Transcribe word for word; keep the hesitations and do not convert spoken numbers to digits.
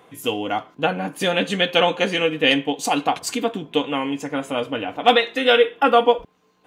Mezz'ora. Dannazione, ci metterò un casino di tempo. Salta, schiva tutto. No, mi sa che la strada è sbagliata. Vabbè, signori, a dopo.